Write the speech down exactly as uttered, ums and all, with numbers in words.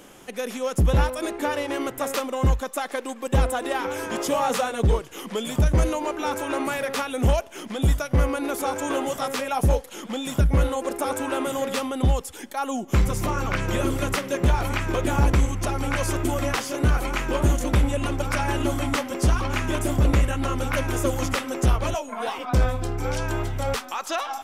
ነገር ህይወት በላጥን ካሬን የምታስተምረው ነው ከታከዱ ብዳታ ዲያ ይቻዛ ነገድ ምን ሊጠቅመን ነው መብላቱ ለማይረካልን ሆድ ምን ሊጠቅመን መነሳቱ ለሞጣት ሌላ ፎቅ ምን ሊጠቅመን ነው ብርታቱ ለመኖር የምንሞት ቃሉ ተስፋ ነው የእምነት ደጋፊ በጋዱ ሩጫሚኞ ስትሆን ያሸናፊ ወንቱ ግን የለም ብቻ ያለው ምኞ ብቻ የትም ብንሄድና መልቀቅ ሰዎች ከልምጫ በለው አታ